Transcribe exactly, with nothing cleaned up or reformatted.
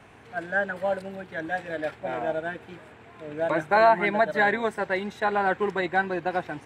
الله نه غواړم موږ چې الله دې له خپل غره راکړي بس دا همت جاري وساته ان شاء الله ټول بیگان به دغه شان